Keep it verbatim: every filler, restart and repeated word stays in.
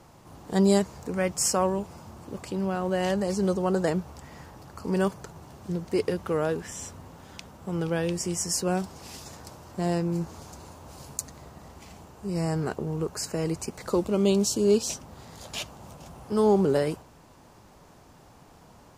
And yeah, the red sorrel looking well there. There's another one of them coming up, and a bit of growth on the roses as well. Um, yeah, and that all looks fairly typical, but I mean, see this? Normally